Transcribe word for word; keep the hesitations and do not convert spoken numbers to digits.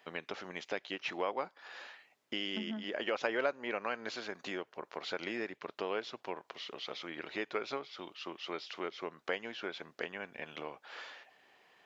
movimiento feminista aquí de Chihuahua. Y, uh-huh. y yo, o sea, yo la admiro, ¿no? En ese sentido, por por ser líder y por todo eso, por, por o sea, su ideología y todo eso, su su su, su, su empeño y su desempeño en, en lo